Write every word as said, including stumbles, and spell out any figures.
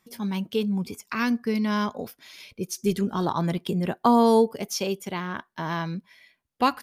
van mijn kind moet dit aankunnen of dit, dit doen alle andere kinderen ook, et cetera. Um, pak